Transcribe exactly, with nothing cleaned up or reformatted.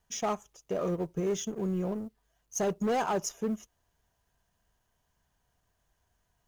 Mitgliedschaft der Europäischen Union seit mehr als fünfzig